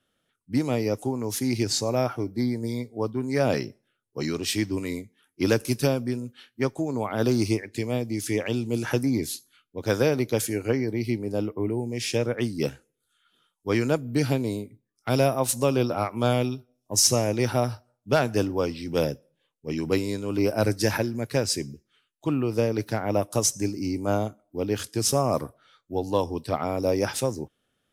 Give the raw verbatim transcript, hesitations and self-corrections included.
bima yakunu fihi salahu dini wa dunyai wa yurshiduni ila kitabin yakunu alaihi i'timadi fi ilmi al-hadith wa kadhalika fi ghairihi min al-ulum al-syar'iyyah wa yunabbihani ala afdal al-a'mal as-salihah ba'da al-wajibat wa yubayyinu li arjah al-makasib kullu dhalika ala qasd al-ima wal-ikhtisar wallahu ta'ala yahfazuh.